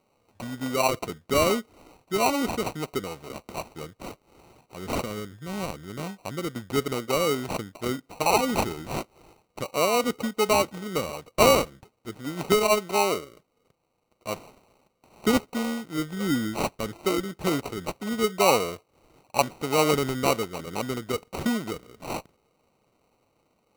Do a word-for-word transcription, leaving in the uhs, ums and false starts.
Do we like to go? You know, I was just looking over that pattern. I was saying, no, you know, I'm gonna be giving away some great prizes to all the people that emailed, and if you hit our goal of fifty reviews and thirty patients, even though I'm throwing in another one, and I'm gonna get two winners.